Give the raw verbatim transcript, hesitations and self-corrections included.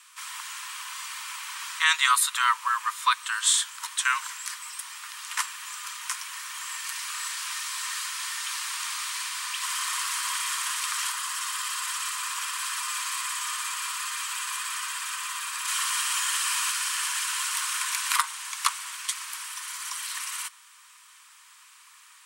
And you also do have rear reflectors too.